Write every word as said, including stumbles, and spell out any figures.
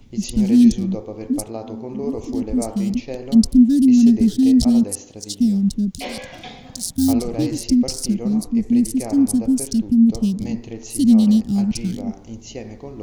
Il Signore Gesù, dopo aver parlato con loro, fu elevato in cielo e sedette alla destra di Dio. Allora essi partirono e predicarono dappertutto, mentre il Signore agiva insieme con loro